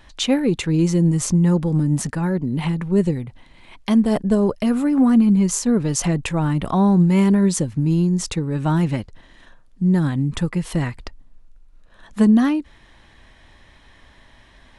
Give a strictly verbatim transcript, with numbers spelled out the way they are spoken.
cherry trees in this nobleman's garden had withered, and that though every one in his service had tried all manners of means to revive it, none took effect. The night